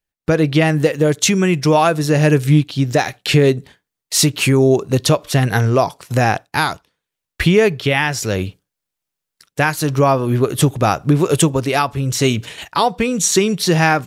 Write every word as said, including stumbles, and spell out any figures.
But again, th there are too many drivers ahead of Yuki that could secure the top ten and lock that out. Pierre Gasly, that's a driver we've got to talk about. We've got to talk about the Alpine team. Alpine seem to have